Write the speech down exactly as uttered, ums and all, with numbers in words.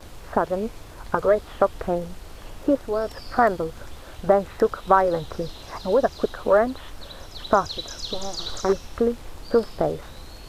Suddenly, a great shock came. His words trembled, then shook violently, and with a quick wrench started swiftly through space.